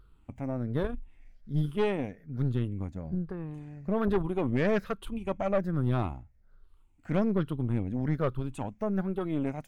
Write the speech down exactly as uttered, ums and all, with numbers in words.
나타나는 게 이게 문제인 거죠. 네. 그러면 이제 우리가 왜 사춘기가 빨라지느냐 그런 걸 조금 배워야죠. 우리가 도대체 어떤 환경이길래 사춘기